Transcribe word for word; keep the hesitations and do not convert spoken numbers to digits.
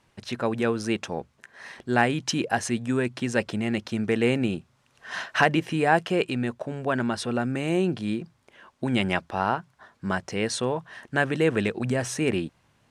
katika ujauzito. Laiti asijue kiza kinene kimbeleni. Hadithi yake imekumbwa na masuala mengi, unyanyapaa, mateso na vilevile ujasiri.